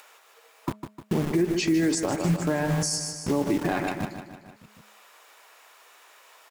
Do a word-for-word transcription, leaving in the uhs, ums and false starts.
When good cheer is lacking, friends, we'll be packing.